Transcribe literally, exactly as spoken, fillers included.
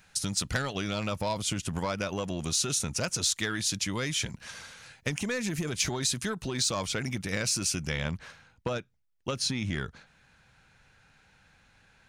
Apparently not enough officers to provide that level of assistance. That's a scary situation. And can you imagine if you have a choice? If you're a police officer, I didn't get to ask this of Dan, but let's see here.